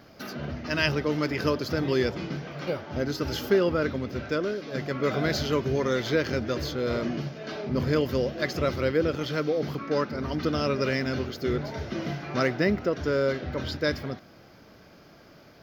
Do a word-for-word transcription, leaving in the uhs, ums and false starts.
En eigenlijk ook met die grote stembiljetten. Ja. Uh, dus dat is veel werk om het te tellen. Ik heb burgemeesters ook horen zeggen dat ze uh, nog heel veel extra vrijwilligers hebben opgeport en ambtenaren erheen hebben gestuurd. Maar ik denk dat de capaciteit van het